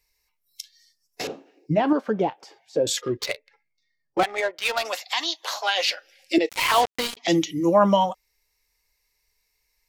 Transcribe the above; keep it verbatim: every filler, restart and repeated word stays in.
Never forget, says Screwtape, when we are dealing with any pleasure in its healthy and normal